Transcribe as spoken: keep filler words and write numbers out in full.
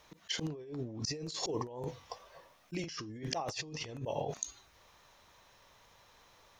称为五间错庄，隶属于大邱田堡。